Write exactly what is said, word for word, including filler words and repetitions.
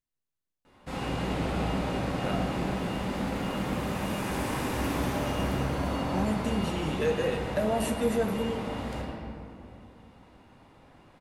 Ah, entendi. É, é, eu acho que eu já vi um.